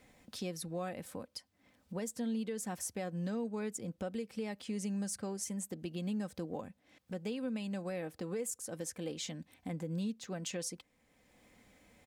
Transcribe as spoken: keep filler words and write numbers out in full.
Kiev's war effort. Western leaders have spared no words in publicly accusing Moscow since the beginning of the war, but they remain aware of the risks of escalation and the need to ensure security.